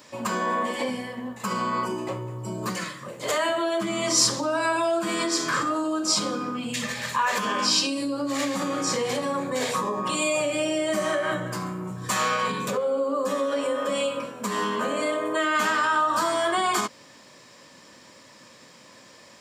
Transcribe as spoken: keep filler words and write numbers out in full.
Whenever this world is cruel to me, I got you to help me forgive. Oh, you're making me win now, honey.